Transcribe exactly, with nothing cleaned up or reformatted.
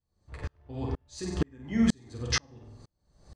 or simply the musings of a troubled